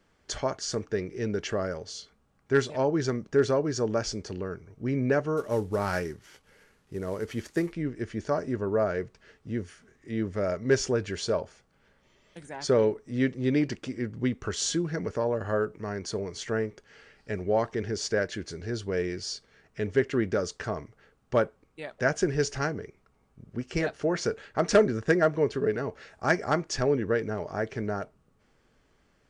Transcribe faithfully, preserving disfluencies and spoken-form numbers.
taught something in the trials. There's yeah. always a there's always a lesson to learn. We never arrive. You know, if you think you if you thought you've arrived, you've you've uh, misled yourself. Exactly. So you you need to keep, we pursue him with all our heart, mind, soul, and strength, and walk in his statutes and his ways, and victory does come. But yeah. that's in his timing. We can't yep. force it. I'm telling you, the thing I'm going through right now, I, I'm telling you right now, I cannot